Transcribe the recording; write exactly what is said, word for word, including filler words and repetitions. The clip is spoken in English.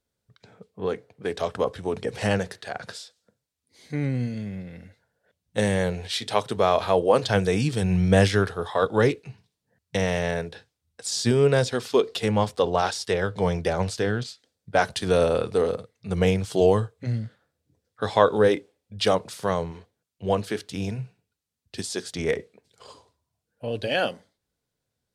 like they talked about people would get panic attacks. Hmm. And she talked about how one time they even measured her heart rate. And as soon as her foot came off the last stair going downstairs back to the, the, the main floor, mm-hmm. her heart rate jumped from one fifteen to sixty-eight. Oh, damn.